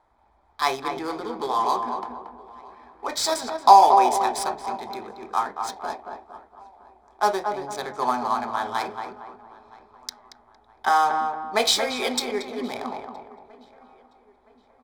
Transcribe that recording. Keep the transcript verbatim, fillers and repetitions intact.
I even do a little blog, which doesn't always have something to do with the arts, but other things that are going on in my life. Um, make sure you enter your email.